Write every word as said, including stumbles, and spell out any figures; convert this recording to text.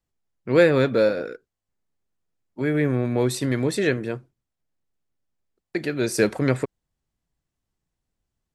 Ouais, ouais, bah, oui, oui, mo- moi aussi, mais moi aussi, j'aime bien. Ok, bah, c'est la première fois.